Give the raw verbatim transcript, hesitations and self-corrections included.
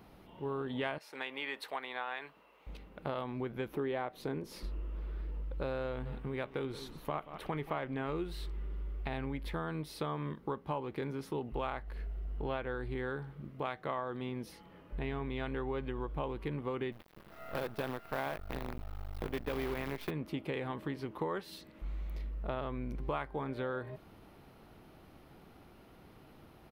were yes, and they needed twenty-nine um, with the three absents. Uh, and we got those twenty-five no's, and we turned some Republicans. This little black letter here, black R, means Naomi Underwood, the Republican, voted uh, Democrat, and so did W. Anderson and T K Humphreys, of course. Um, the black ones are